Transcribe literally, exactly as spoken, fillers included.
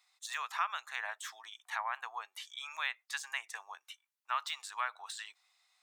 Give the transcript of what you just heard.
只有他们可以来处理台湾的问题，因为这是内政问题，然后禁止外国势力